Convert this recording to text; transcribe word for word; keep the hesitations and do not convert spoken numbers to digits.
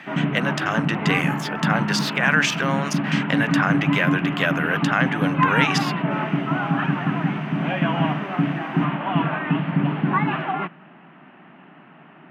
and a time to dance, a time to scatter stones, and a time to gather together, a time to embrace